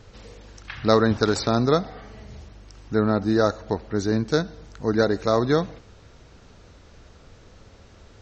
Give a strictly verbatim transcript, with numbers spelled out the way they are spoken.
Laura Alessandra, Leonardi Jacopo presente, Ogliari Claudio,